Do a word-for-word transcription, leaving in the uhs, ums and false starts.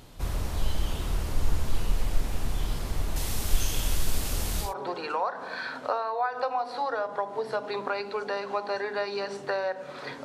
O altă măsură propusă prin proiectul de hotărâre este